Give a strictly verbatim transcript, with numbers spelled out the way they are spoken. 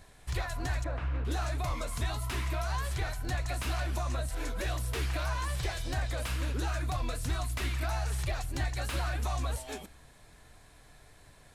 Skepnekken, luiwammers, wildspiekers. Skepnekkers, luiwammers, wildspiekers. Skepnekkers, luiwammers, wildspiekers. Skepnekkers, luiwammers.